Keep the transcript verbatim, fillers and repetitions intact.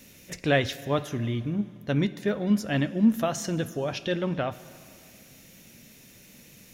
gleich vorzulegen, damit wir uns eine umfassende Vorstellung davon